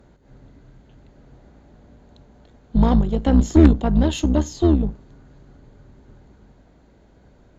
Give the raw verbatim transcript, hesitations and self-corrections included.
мама я танцую под нашу босую